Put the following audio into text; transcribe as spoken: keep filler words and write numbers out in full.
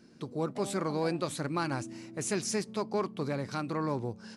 Tu cuerpo se rodó en Dos Hermanas. Es el sexto corto de Alejandro Lobo.